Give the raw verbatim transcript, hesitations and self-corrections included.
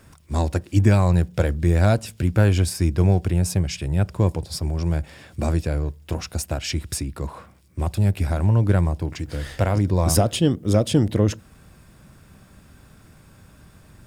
mal tak ideálne prebiehať v prípade, že si domov prinesieme šteniatko a potom sa môžeme baviť aj o troška starších psíkoch. Má to nejaký harmonogram, má to určité pravidlá? Začnem, začnem trošku